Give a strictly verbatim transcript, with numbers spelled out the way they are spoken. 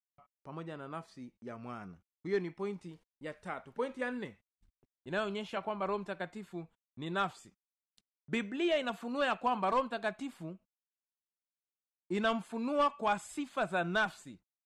pamoja na nafsi ya mwana. Hiyo ni pointi ya tatu. Pointi ya nne inayoonyesha kwamba Roho Mtakatifu ni nafsi. Biblia inafunua ya kwamba Roho Mtakatifu inamfunua kwa sifa za nafsi.